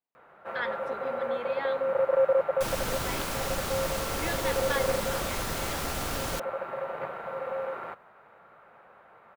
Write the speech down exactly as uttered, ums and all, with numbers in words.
อ่านหนังสือพิมพ์วันนี้หรือยังรู้ไหมเรื่องนั้นตายเป็นข่าวใหญ่